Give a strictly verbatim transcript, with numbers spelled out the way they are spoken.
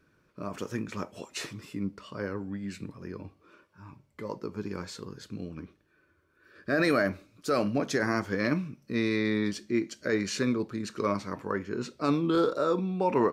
After things like watching the entire Reason Rally, or, oh God, the video I saw this morning. Anyway, so what you have here is it's a single piece glass apparatus under a moderate